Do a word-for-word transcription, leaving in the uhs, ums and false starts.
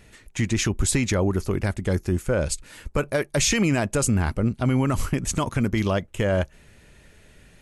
judicial procedure I would have thought you'd have to go through first. But uh, assuming that doesn't happen, I mean, we're not. It's not going to be like uh,